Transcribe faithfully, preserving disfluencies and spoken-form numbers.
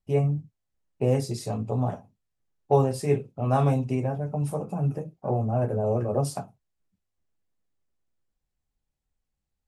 quién, qué decisión tomar. O decir una mentira reconfortante o una verdad dolorosa.